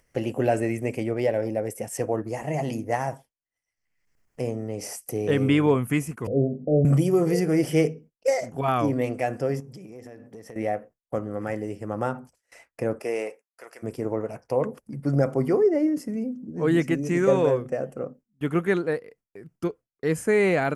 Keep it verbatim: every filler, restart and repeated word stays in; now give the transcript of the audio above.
películas de Disney que yo veía, La Bella y la Bestia, se volvía realidad en este... En vivo, en físico. En, en vivo, en físico, dije, ¿qué? Wow. Y me encantó. Y llegué ese, ese día con mi mamá y le dije, mamá, creo que, creo que me quiero volver actor. Y pues me apoyó y de ahí decidí. Oye, decidí qué chido. Teatro. Yo creo que eh, tú, ese arte